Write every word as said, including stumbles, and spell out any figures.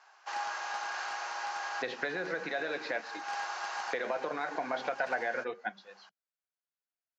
Després es retirà de l'exèrcit, però va tornar quan va esclatar la Guerra del Francès.